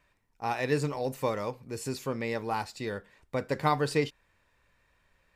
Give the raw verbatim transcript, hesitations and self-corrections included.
Uh, it is an old photo. This is from May of last year, but the conversation